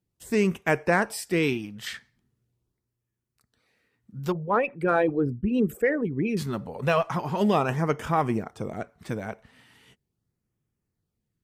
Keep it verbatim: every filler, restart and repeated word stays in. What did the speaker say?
think at that stage, the white guy was being fairly reasonable. Now, hold on, I have a caveat to that. To that,